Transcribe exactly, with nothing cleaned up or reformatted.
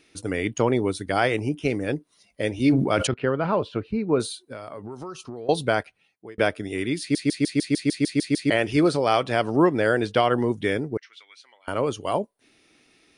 the maid. Tony was the guy, and he came in and he uh, took care of the house. So he was uh, reversed roles back way back in the eighties. He's, he's, he's, he's, he's, he's, he's, he's, and he was allowed to have a room there, and his daughter moved in, which was Alyssa Milano as well.